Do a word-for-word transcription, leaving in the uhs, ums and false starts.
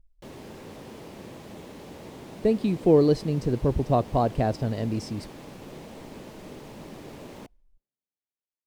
Thank you for listening to the Purple Talk podcast on N B C